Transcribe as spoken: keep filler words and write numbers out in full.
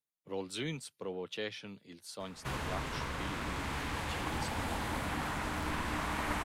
Ro'ls üns provocheschan ils sogns da clatsch pil ur chi ils cumpren.